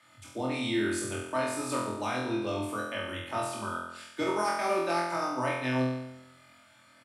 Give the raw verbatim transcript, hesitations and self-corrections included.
twenty years, and their prices are reliably low for every customer. Go to rock auto dot com right now.